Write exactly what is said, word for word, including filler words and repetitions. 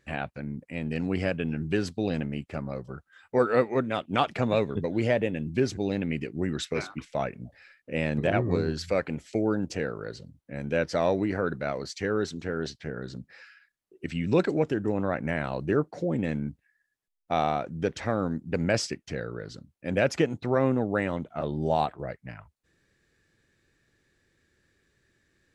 happened. And then we had an invisible enemy come over, or, or, or not, not come over, but we had an invisible enemy that we were supposed to be fighting. And that was fucking foreign terrorism. And that's all we heard about was terrorism, terrorism, terrorism. If you look at what they're doing right now, they're coining uh, the term domestic terrorism. And that's getting thrown around a lot right now.